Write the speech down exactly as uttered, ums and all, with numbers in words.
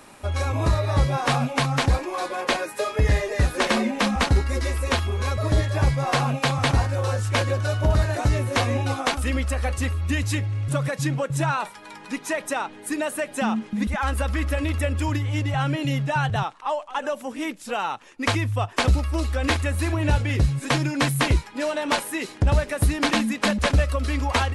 Zimi takatifu dichi toka chimbo tafu dictator sina sekta vikianza vita nite nduri Idi Amini dada au Adolf Hitler nikifa na kufuka nite zimu inabii sijudu nisi nione masi naweka simulizi tetemeko mbingu adi